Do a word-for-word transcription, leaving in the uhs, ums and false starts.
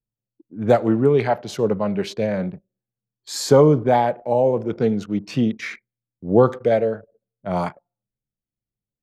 that we really have to sort of understand so that all of the things we teach work better, uh,